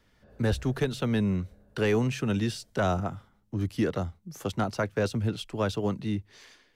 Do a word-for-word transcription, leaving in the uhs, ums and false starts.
Mads, du er kendt som en dreven journalist, der udgiver dig for snart sagt hvad som helst. Du rejser rundt i